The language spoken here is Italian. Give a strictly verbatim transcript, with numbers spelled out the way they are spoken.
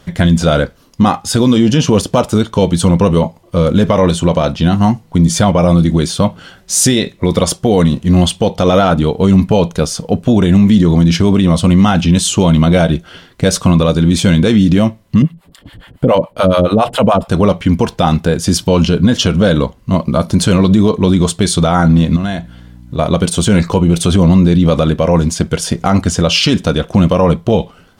meccanizzare. Ma secondo Eugene Schwartz parte del copy sono proprio uh, le parole sulla pagina, no? Quindi stiamo parlando di questo. Se lo trasponi in uno spot alla radio o in un podcast oppure in un video, come dicevo prima, sono immagini e suoni magari che escono dalla televisione dai video, hm? Però uh, l'altra parte, quella più importante, si svolge nel cervello, no? Attenzione, lo dico, lo dico spesso da anni, non è la, la persuasione, il copy persuasivo non deriva dalle parole in sé per sé, anche se la scelta di alcune parole può